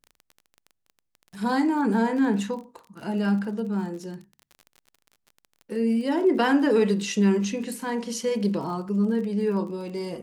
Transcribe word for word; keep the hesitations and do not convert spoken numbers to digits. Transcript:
Aynen aynen çok alakalı bence. Ee, Yani ben de öyle düşünüyorum. Çünkü sanki şey gibi algılanabiliyor böyle